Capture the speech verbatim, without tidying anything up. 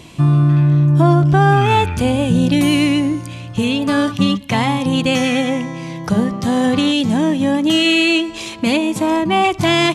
覚えている日の光で小鳥のように目覚めた